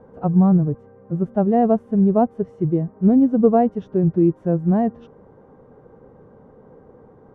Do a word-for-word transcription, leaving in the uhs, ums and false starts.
обманывать, заставляя вас сомневаться в себе, но не забывайте, что интуиция знает, что